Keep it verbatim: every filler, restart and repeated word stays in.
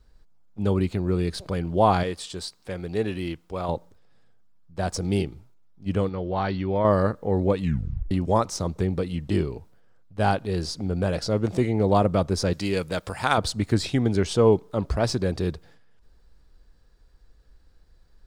Nobody can really explain why. It's just femininity. Well, that's a meme. You don't know why you are or what you you want something, but you do. That is memetics. I've been thinking a lot about this idea of that perhaps because humans are so unprecedented,